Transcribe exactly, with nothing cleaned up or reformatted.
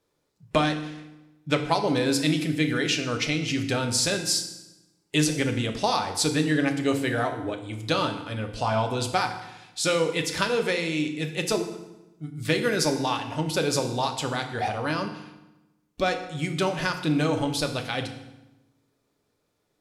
But the problem is any configuration or change you've done since isn't going to be applied. So then you're going to have to go figure out what you've done and apply all those back. So it's kind of a, it, it's a, Vagrant is a lot and Homestead is a lot to wrap your head around, but you don't have to know Homestead like I do.